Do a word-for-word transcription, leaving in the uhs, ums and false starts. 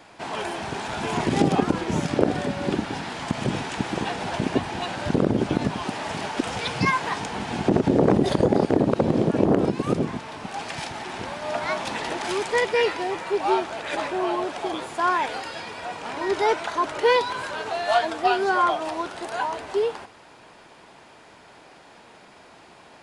They go to the, the water inside. Will they pop it and then we'll have a water party?